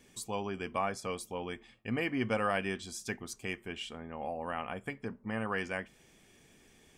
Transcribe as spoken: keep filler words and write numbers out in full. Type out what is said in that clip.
slowly, they buy so slowly. It may be a better idea to just stick with K-Fish, you know, all around. I think that manta rays actually